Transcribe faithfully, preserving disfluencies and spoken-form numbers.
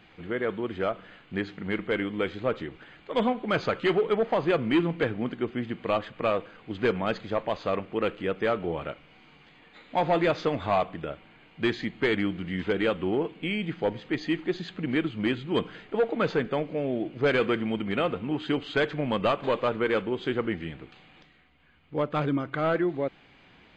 os vereadores já nesse primeiro período legislativo. Então nós vamos começar aqui, eu vou, eu vou fazer a mesma pergunta que eu fiz de praxe para os demais que já passaram por aqui até agora. Uma avaliação rápida desse período de vereador e, de forma específica, esses primeiros meses do ano. Eu vou começar então com o vereador Edmundo Miranda, no seu sétimo mandato. Boa tarde, vereador, seja bem-vindo. Boa tarde, Macário. Boa